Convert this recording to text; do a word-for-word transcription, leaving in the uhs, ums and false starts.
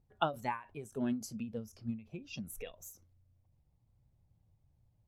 of that is going to be those communication skills.